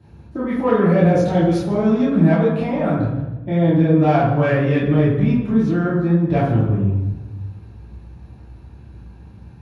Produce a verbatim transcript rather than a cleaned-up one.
For before your head has time to spoil, you can have it canned, and in that way it might be preserved indefinitely.